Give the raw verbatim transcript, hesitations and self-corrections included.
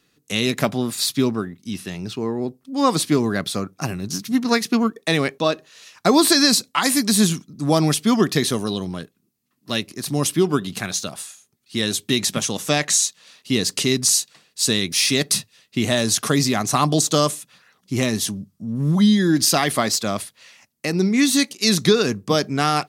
A, a couple of Spielberg-y things where we'll, we'll have a Spielberg episode. I don't know. Do people like Spielberg? Anyway, but I will say this. I think this is the one where Spielberg takes over a little bit. Like, it's more Spielberg-y kind of stuff. He has big special effects. He has kids saying shit. He has crazy ensemble stuff. He has weird sci-fi stuff. And the music is good, but not